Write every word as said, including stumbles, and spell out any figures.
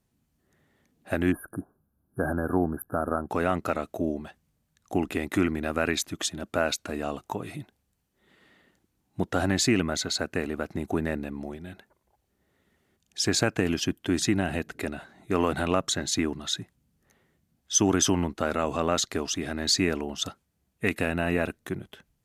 Hän yski, ja hänen ruumistaan rankoi ankara kuume, kulkien kylminä väristyksinä päästä jalkoihin. Mutta hänen silmänsä säteilivät niin kuin ennenmuinen. Se säteily syttyi sinä hetkenä, jolloin hän lapsen siunasi. Suuri sunnuntairauha laskeusi hänen sieluunsa, eikä enää järkkynyt.